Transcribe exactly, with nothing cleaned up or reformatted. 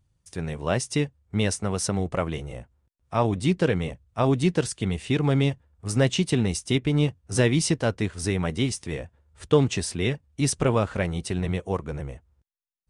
власти, местного самоуправления. Аудиторами, аудиторскими фирмами в значительной степени зависит от их взаимодействия, в том числе и с правоохранительными органами.